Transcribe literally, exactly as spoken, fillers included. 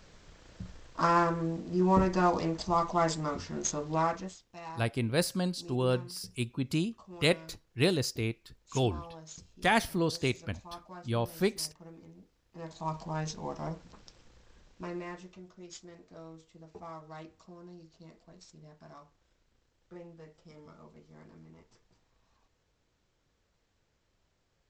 Um, you want to go in clockwise motion, so largest back, like investments towards equity, corner, debt, real estate, gold. Cash flow statement. Your fixed in, in a clockwise order. My magic increasement goes to the far right corner. You can't quite see that, but I'll bring the camera over here in a minute.